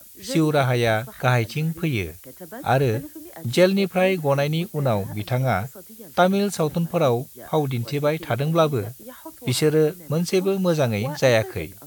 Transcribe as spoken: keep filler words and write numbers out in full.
जिउ राहाया गाहायथिं फैयो आरो जेलनिफ्राय गनायनि उनाव बिथाङा तामिल सावथुनफोराव फाव दिन्थिबाय थादोंब्लाबो बिसोरो मोनसेबो मोजाङै जायाखै।